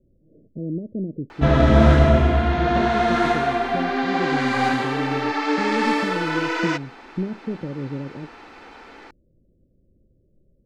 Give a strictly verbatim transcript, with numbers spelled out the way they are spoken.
Ale matematicky... Na čo to rozhovať?